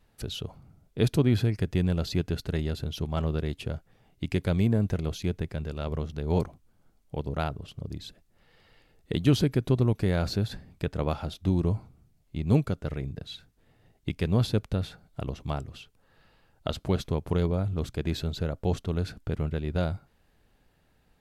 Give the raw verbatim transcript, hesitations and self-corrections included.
Éfeso. Esto dice el que tiene las siete estrellas en su mano derecha y que camina entre los siete candelabros de oro, o dorados, ¿no dice? Eh, yo sé que todo lo que haces, que trabajas duro y nunca te rindes, y que no aceptas a los malos. Has puesto a prueba los que dicen ser apóstoles, pero en realidad